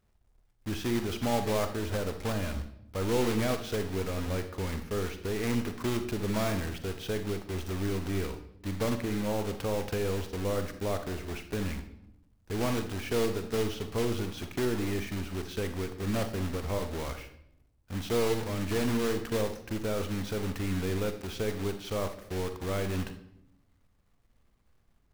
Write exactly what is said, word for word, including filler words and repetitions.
You see, the small blockers had a plan. By rolling out SegWit on Litecoin first, they aimed to prove to the miners that SegWit was the real deal, debunking all the tall tales the large blockers were spinning. They wanted to show that those supposed security issues with SegWit were nothing but hogwash. And so, on January twelfth, two thousand seventeen, they let the SegWit soft fork ride into